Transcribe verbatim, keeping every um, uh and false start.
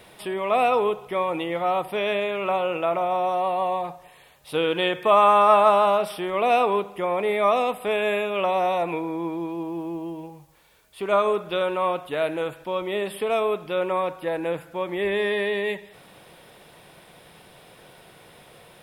Sur la route qu'on ira faire, la la la. Ce n'est pas sur la route qu'on ira faire l'amour. Sur la route de Nantes, il y a neuf pommiers. Sur la route de Nantes, il y a neuf pommiers.